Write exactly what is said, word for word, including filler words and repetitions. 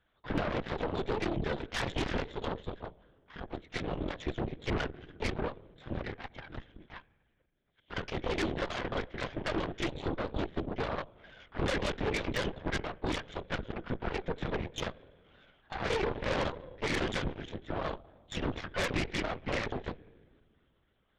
그 다음에 자전거들이 운전을 다시를 할 수가 없어서 할아버지께 너무나 죄송했지만 일부러 선물을 받지 않았습니다. 그렇게 대리운전 아르바이트를 한 달 넘게 이어가고 있을 무렵 한 달 전 대리운전 콜을 받고 약속 장소를 급하게 도착을 했죠. 아, 여보세요? 대리운전 부르셨죠? 지금 가까이 내 집 앞에 도착